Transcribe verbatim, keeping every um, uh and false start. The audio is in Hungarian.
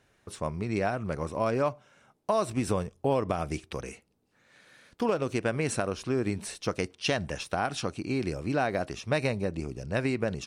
nyolcvan milliárd, meg az alja, az bizony Orbán Viktoré. Tulajdonképpen Mészáros Lőrinc csak egy csendes társ, aki éli a világát, és megengedi, hogy a nevében és